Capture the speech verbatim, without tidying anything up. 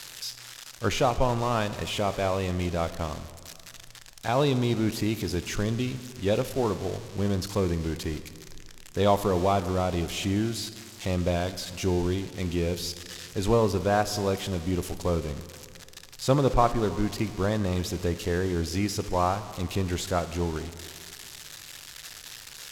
or shop online at shop ali and me dot com. Ali and Me Boutique is a trendy, yet affordable women's clothing boutique. They offer a wide variety of shoes, handbags, jewelry, and gifts, as well as a vast selection of beautiful clothing. Some of the popular boutique brand names that they carry are Z Supply and Kendra Scott Jewelry.